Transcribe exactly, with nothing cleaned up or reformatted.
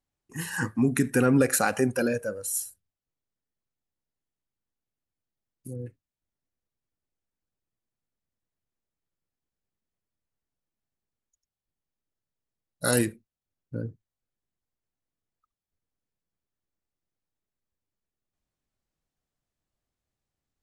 ممكن تنام لك ساعتين ثلاثة بس. مم. ايوه. أيوة.